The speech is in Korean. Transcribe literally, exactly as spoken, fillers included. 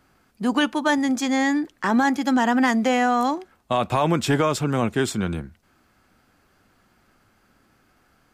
누굴 뽑았는지는 아무한테도 말하면 안 돼요. 아, 다음은 제가 설명할게요, 수녀님.